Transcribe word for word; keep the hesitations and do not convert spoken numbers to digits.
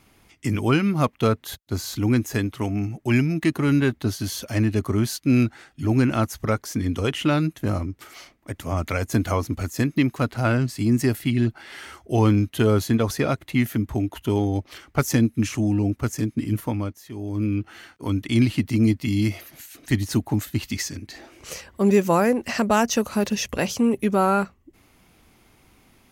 in Ulm, habe dort das Lungenzentrum Ulm gegründet. Das ist eine der größten Lungenarztpraxen in Deutschland. Wir haben etwa dreizehntausend Patienten im Quartal, sehen sehr viel und äh, sind auch sehr aktiv in puncto Patientenschulung, Patienteninformation und ähnliche Dinge, die für die Zukunft wichtig sind. Und wir wollen, Herr Bartschuk, heute sprechen über